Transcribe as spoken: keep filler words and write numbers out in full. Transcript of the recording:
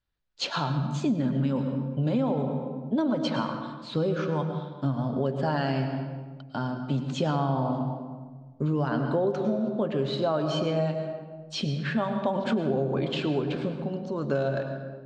强技能没有没有那么强，所以说，嗯，我在呃比较软沟通或者需要一些情商帮助我维持我这份工作的